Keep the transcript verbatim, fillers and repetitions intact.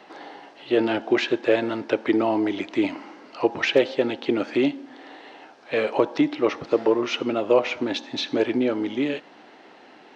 για να ακούσετε έναν ταπεινό ομιλητή. Όπως έχει ανακοινωθεί, ο τίτλος που θα μπορούσαμε να δώσουμε στην σημερινή ομιλία